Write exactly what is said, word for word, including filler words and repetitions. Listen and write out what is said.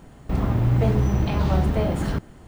เป็นแอร์โฮสเตสค่ะ